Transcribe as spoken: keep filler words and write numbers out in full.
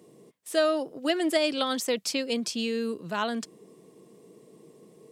So Women's Aid launched their To Into You Valentine